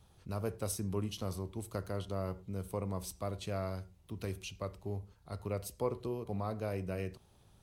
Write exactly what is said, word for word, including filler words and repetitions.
Nawet ta symboliczna złotówka, każda forma wsparcia tutaj w przypadku akurat sportu pomaga i daje